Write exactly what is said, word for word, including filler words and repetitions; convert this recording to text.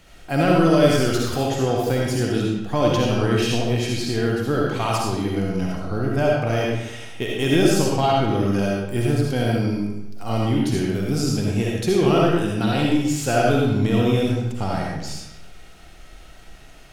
And I realize there's cultural things here, there's probably generational issues here. It's very possible you've never heard of that, but I, it, it is so popular that it has been on YouTube, that this has been hit two hundred ninety-seven million times.